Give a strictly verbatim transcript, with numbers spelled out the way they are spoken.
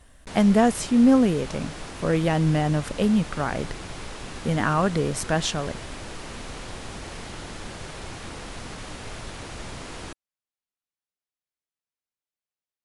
and that's humiliating for a young man of any pride, in our day especially.